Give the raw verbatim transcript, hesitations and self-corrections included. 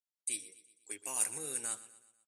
tihti kui paar mõõna